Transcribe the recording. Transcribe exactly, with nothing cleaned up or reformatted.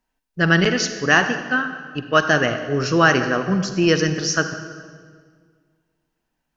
De manera esporàdica, hi pot haver usuaris alguns dies entre setmana.